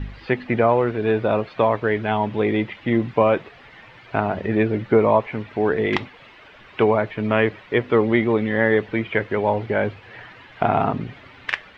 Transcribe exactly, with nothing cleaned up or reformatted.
sixty dollars. It is out of stock right now on Blade H Q, but uh, it is a good option for a dual action knife. If they're legal in your area, please check your laws, guys. Um,